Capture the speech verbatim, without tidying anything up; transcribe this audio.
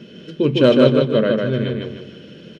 escuchar la cucaracha.